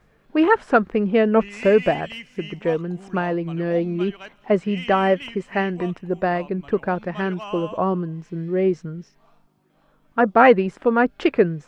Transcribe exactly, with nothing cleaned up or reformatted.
"We have something here not so bad," said the German, smiling knowingly, as he dived his hand into the bag and took out a handful of almonds and raisins. "I buy these for my chickens,"